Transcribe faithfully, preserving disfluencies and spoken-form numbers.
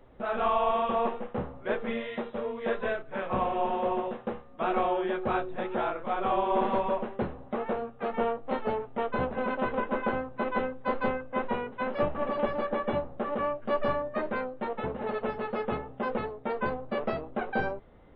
سلام به پیشروی جبهه ها برای فتح کربلا.